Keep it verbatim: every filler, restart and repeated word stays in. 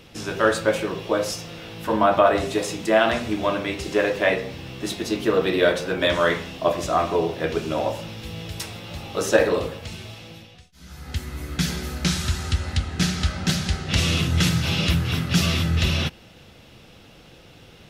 This is a very special request from my buddy Jesse Downing. He wanted me to dedicate this particular video to the memory of his uncle Edward North. Let's take a look.